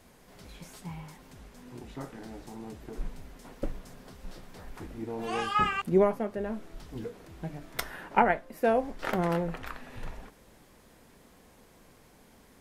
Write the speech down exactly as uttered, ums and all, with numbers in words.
It's just sad. I'm shocked at something like that. You don't know. You want something now? Yeah. Okay. All right. So, um.